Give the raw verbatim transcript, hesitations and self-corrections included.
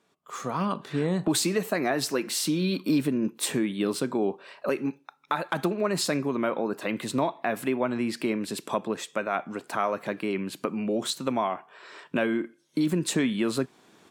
Crap, yeah. Well, see, the thing is, like, see, even two years ago, like, I, I don't want to single them out all the time, because not every one of these games is published by that Ritalica Games, but most of them are. Now, even two years ago,